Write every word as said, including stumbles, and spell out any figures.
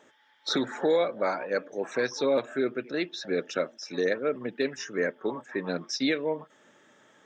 Zuvor war er Professor für Betriebswirtschaftslehre mit dem Schwerpunkt Finanzierung.